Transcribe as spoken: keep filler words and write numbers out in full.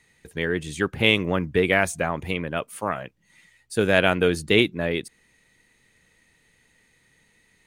with marriage is you're paying one big ass down payment up front so that on those date nights,